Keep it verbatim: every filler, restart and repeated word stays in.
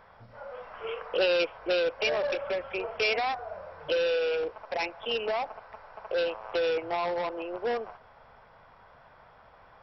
Este, tengo que ser sincera, eh, tranquilo, este, no hubo ningún